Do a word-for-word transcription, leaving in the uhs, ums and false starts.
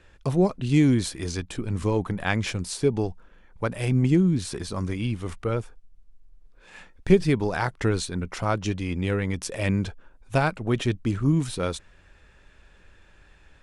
Of what use is it to invoke an ancient sibyl when a muse is on the eve of birth? Pitiable actors in a tragedy nearing its end, that which it behooves us